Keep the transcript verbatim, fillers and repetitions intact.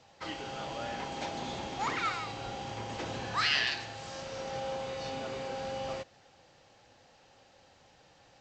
Keep it that way.